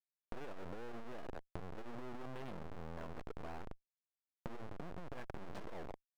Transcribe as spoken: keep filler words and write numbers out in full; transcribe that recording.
They are there yet, and they will remain now to the last. We have beaten back the trouble,